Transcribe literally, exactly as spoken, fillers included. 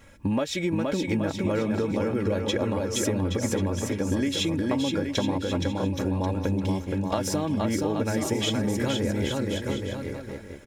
ꯃꯁꯤꯒꯤ ꯃꯇꯨꯡ ꯏꯟꯅ ꯃꯔꯝꯗ ꯃꯔꯨ ꯔꯥꯖ꯭ꯌ ꯑꯃ ꯁꯦꯝꯅꯕꯒꯤꯗꯃꯛ ꯂꯤꯁꯤꯡ ꯑꯃꯒ ꯆꯃꯥꯄꯟ ꯍꯨꯝꯐꯨ ꯃꯥꯄꯟꯒꯤ ꯑꯁꯥꯝ ꯔꯤꯑꯣꯔꯒꯅꯥꯏꯖꯦꯁꯟ ꯃꯦꯘꯥꯂꯌꯥ